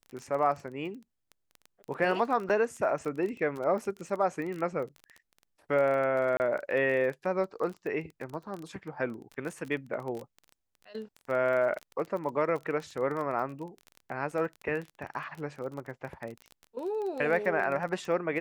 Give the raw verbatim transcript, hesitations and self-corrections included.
لسبع سنين، وكان المطعم ده لسه صدقني كان من اول ست سبع سنين مثلا. ف آه، فضلت قلت ايه المطعم ده شكله حلو، وكان لسه بيبدأ هو. حلو. فقلت اما اجرب كده الشاورما من عنده. انا عايز اقول كلت احلى شاورما كلتها في حياتي. خلي بالك انا انا اوه. بحب الشاورما